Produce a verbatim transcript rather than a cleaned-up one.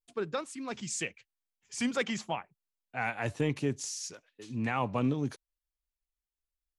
but it doesn't seem like he's sick. Seems like he's fine. I think it's now abundantly